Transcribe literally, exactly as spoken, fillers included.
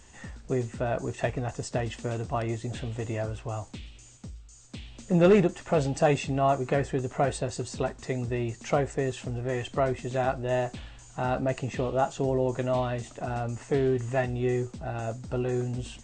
we've, uh, we've taken that a stage further by using some video as well. In the lead up to presentation night, we go through the process of selecting the trophies from the various brochures out there, uh, making sure that that's all organised, um, food, venue, uh, balloons,